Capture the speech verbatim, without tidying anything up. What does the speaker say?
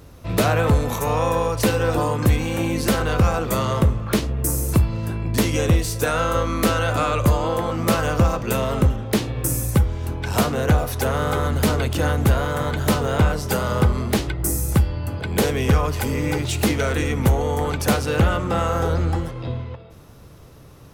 برای اون خاطره ها میزنه قلبم، دیگه نیستم من الان من قبلا. همه رفتن همه کندن همه از دم، نمیاد هیچ کی ولی منتظرم من.